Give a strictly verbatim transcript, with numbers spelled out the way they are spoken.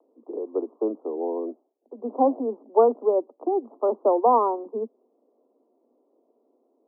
Yeah, but it's been so long. Because he's worked with kids for so long, he's